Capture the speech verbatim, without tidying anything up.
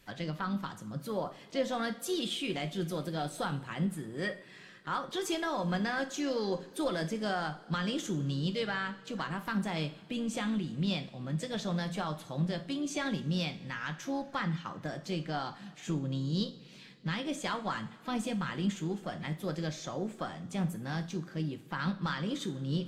啊，这个方法怎么做？这个时候呢，继续来制作这个算盘子。好，之前呢，我们呢就做了这个马铃薯泥，对吧？就把它放在冰箱里面。我们这个时候呢，就要从这冰箱里面拿出拌好的这个薯泥，拿一个小碗放一些马铃薯粉来做这个手粉，这样子呢就可以防马铃薯泥